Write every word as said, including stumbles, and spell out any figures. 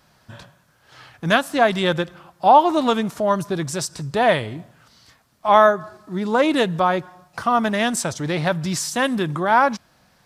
And that's the idea that all of the living forms that exist today are related by common ancestry. They have descended gradually